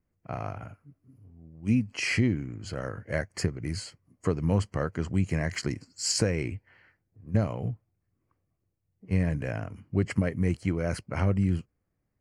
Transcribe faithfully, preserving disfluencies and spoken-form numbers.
Uh, we choose our activities for the most part because we can actually say no. And um, which might make you ask, how do you